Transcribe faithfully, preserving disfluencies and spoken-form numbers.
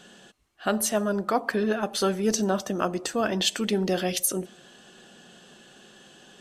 Hans-Hermann Gockel absolvierte nach dem Abitur ein Studium der Rechts- und